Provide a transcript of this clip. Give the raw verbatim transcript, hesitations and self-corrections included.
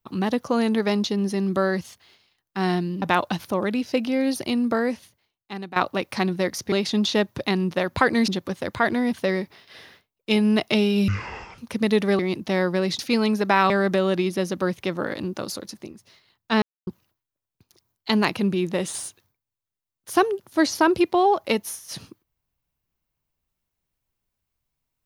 medical interventions in birth, um, about authority figures in birth, and about like kind of their relationship and their partnership with their partner if they're in a committed relationship, their relationship feelings about their abilities as a birth giver and those sorts of things. Um, and that can be this, some for some people, it's